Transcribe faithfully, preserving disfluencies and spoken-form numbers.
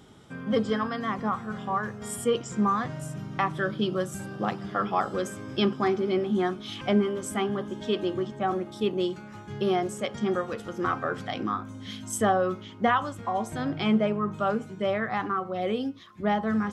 The gentleman that got her heart six months after he was, like, her heart was implanted into him. And then the same with the kidney. We found the kidney in September, which was my birthday month. So that was awesome. And they were both there at my wedding. Rather, my